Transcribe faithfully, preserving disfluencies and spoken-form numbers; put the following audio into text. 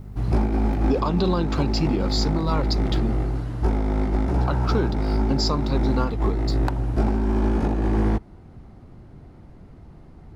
The underlying criteria of similarity between are crude and sometimes inadequate.